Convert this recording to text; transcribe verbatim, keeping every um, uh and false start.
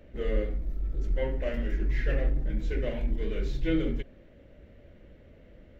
The, it's about time I should shut up and sit down because I still am thinking.